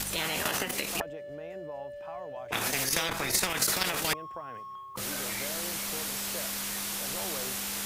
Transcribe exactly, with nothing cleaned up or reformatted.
Project may involve power washing. Exactly. So it's kind of like priming. These are very important steps. As always,